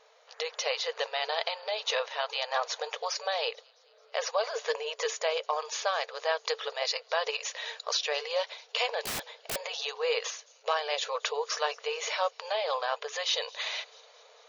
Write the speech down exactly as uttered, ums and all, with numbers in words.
dictated the manner and nature of how the announcement was made. As well as the need to stay on side with our diplomatic buddies, Australia, Canada and the U S. Bilateral talks like these help nail our position.